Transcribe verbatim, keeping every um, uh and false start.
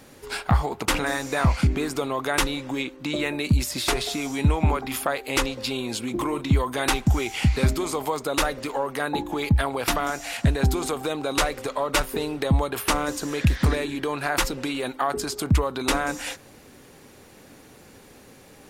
I hold the plan down based on organic way. D N A is sheshe. We no modify any genes. We grow the organic way. There's those of us that like the organic way and we're fine. And there's those of them that like the other thing. They're modifying to make it clear you don't have to be an artist to draw the line.